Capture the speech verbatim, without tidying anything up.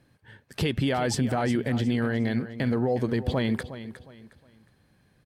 K P Is and value engineering and, and the role that they play in